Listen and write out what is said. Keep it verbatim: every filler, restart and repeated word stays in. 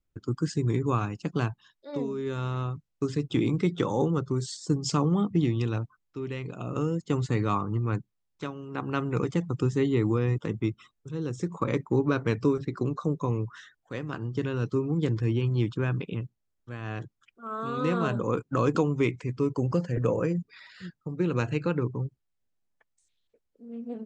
Tôi cứ suy nghĩ hoài, chắc là Ừ. tôi ờ, tôi sẽ chuyển cái chỗ mà tôi sinh sống á. Ví dụ như là tôi đang ở trong Sài Gòn, nhưng mà trong 5 năm nữa chắc là tôi sẽ về quê, tại vì tôi thấy là sức khỏe của ba mẹ tôi thì cũng không còn khỏe mạnh, cho nên là tôi muốn dành thời gian nhiều cho ba mẹ. Và nếu mà À. đổi đổi công việc thì tôi cũng có thể đổi, không biết là bà thấy có được không?